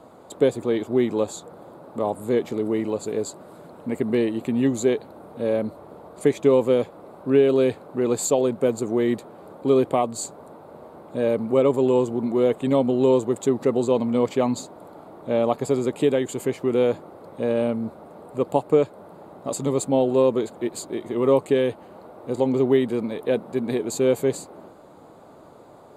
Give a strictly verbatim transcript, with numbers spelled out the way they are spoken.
It's basically it's weedless, well virtually weedless it is, and it can be you can use it um, fished over really really solid beds of weed, lily pads, um, where other lures wouldn't work. Your normal lures with two tribbles on them, no chance. Uh, like I said, as a kid I used to fish with a um, the popper. That's another small lure, but it's, it's, it, it was okay as long as the weed didn't, it didn't hit the surface.